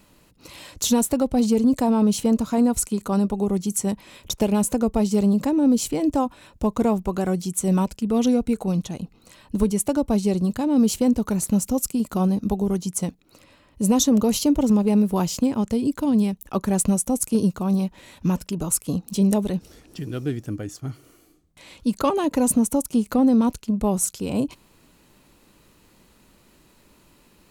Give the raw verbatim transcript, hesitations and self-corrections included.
trzynastego października mamy święto Hajnowskiej Ikony Bogu-Rodzicy. czternastego października mamy święto Pokrow Boga-Rodzicy, Matki Bożej Opiekuńczej. dwudziestego października mamy święto Krasnostockiej Ikony Bogu-Rodzicy. Z naszym gościem porozmawiamy właśnie o tej ikonie, o krasnostockiej ikonie Matki Boskiej. Dzień dobry. Dzień dobry, witam Państwa. Ikona krasnostockiej ikony Matki Boskiej